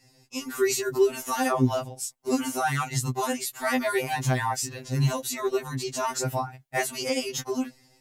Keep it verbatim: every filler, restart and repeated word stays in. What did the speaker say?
Increase your glutathione levels. Glutathione is the body's primary antioxidant and helps your liver detoxify. As we age, glut